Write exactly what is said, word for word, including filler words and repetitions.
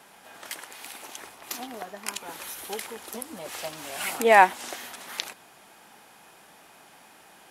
Oh, they have a full picnic thing there. Huh? Yeah.